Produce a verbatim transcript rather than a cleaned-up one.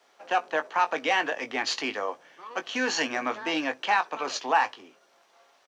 up their propaganda against Tito, accusing him of being a capitalist lackey.